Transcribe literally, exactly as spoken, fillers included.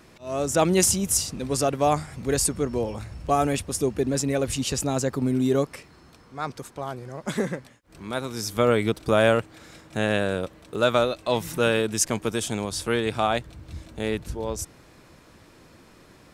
Za měsíc nebo za dva bude Super Bowl. Plánuješ postoupit mezi nejlepší šestnáct jako minulý rok? Mám to v plánu, no. Method is very good player. Uh, level of the, this competition was really high. It was